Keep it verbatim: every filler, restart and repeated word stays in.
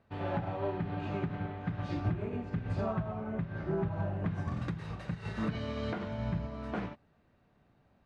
She plays guitar and cries.